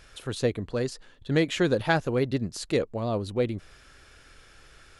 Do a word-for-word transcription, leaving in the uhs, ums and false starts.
Forsaken Place to make sure that Hathaway didn't skip while I was waiting.